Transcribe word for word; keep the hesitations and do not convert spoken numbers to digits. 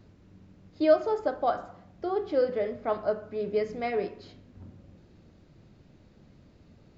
he also supports two children from a previous marriage